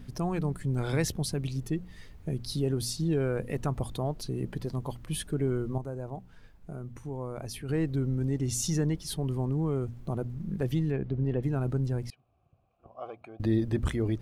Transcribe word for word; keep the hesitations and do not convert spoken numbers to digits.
Et donc une responsabilité euh, qui elle aussi euh, est importante et peut-être encore plus que le mandat d'avant euh, pour euh, assurer de mener les six années qui sont devant nous euh, dans la, la ville, de mener la ville dans la bonne direction. Alors avec euh, des, des priorités